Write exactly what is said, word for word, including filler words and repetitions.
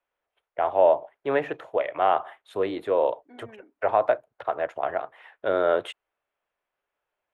然后因为是腿嘛，所以就就嗯。只好躺躺在床上，呃